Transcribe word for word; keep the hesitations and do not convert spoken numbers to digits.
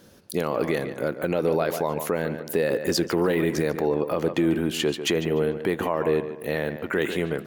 you know, again, a, another lifelong friend that is a great example of, of a dude who's just genuine, big-hearted, and a great human.